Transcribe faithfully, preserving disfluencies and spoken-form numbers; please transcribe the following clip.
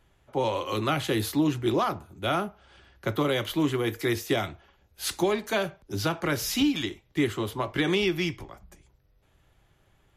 по нашей службе ЛАД, да, которая обслуживает крестьян, сколько запросили те, что прямые выплаты.